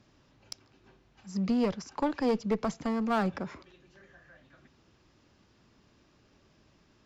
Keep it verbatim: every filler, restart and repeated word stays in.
сбер сколько я тебе поставил лайков